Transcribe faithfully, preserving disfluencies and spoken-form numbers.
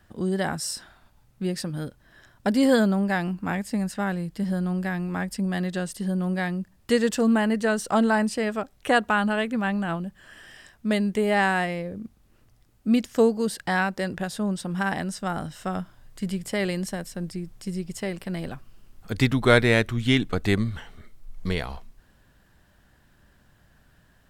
ude i deres virksomhed. Og de hedder nogle gange marketingansvarlige, de hedder nogle gange marketing managers, de hedder nogle gange digital managers, online chefer. Kært barn har rigtig mange navne. Men det er, øh, mit fokus er den person, som har ansvaret for de digitale indsatser, de, de digitale kanaler. Og det du gør, det er, at du hjælper dem med at